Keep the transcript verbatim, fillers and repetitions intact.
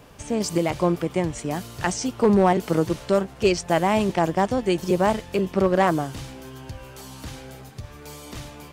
de la competencia, así como al productor, que estará encargado de llevar el programa.